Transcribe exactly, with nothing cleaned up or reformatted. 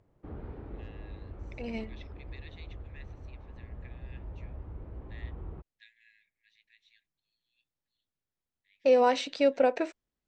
Mas eu É. acho que primeiro a gente começa assim a fazer um cardio, né? Dar uma, uma ajeitadinha no corpo, Eu acho que o próprio